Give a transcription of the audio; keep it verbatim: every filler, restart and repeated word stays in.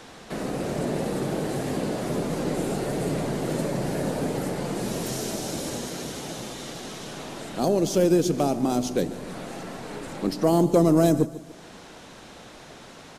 I want to say this about my state. When Strom Thurmond ran for